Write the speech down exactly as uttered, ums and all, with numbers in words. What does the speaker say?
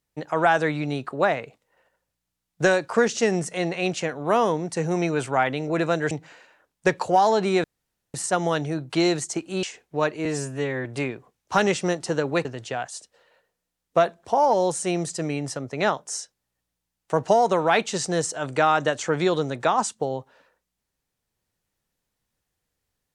in a rather unique way. The Christians in ancient Rome to whom he was writing would have understood the quality of someone who gives to each what is their due, punishment to the wicked, the just. But Paul seems to mean something else. For Paul, the righteousness of God that's revealed in the gospel